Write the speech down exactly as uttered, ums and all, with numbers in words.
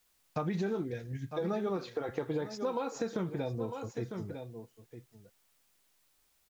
Tabii canım, yani Tabii müziklerinden yola canım, yani çıkarak müziklerinden yapacaksın yola ama çıkarak ses ön yapacaksın planda ama olsun ses ön tekninde. planda olsun tekninde.